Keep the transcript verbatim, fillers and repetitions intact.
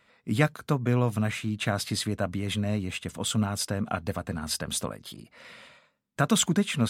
jak to bylo v naší části světa běžné ještě v osmnáctém a devatenáctém století. Tato skutečnost